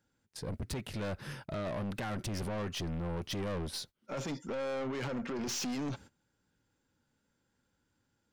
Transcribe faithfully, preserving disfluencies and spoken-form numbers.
in particular uh, on guarantees of origin or G Os? I think uh, we haven't really seen